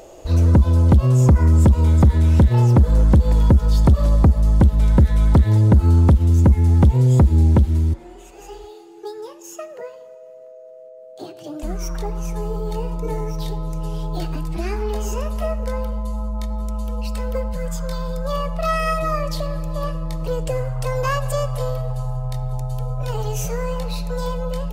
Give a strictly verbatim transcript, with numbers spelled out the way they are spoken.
Нарисуешь в небе